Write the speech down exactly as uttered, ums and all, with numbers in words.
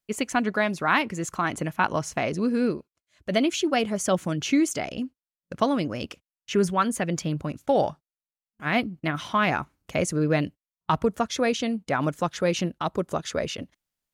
It's six hundred grams, right? Because this client's in a fat loss phase. Woohoo. But then if she weighed herself on Tuesday, the following week, she was one seventeen point four, right? Now higher. Okay, so we went upward fluctuation, downward fluctuation, upward fluctuation.